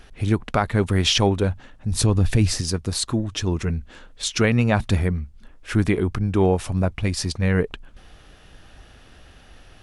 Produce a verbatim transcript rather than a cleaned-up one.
He looked back over his shoulder and saw the faces of the school children straining after him through the open door from their places near it.